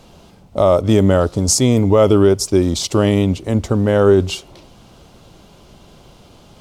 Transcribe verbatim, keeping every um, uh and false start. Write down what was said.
uh, the American scene, whether it's the strange intermarriage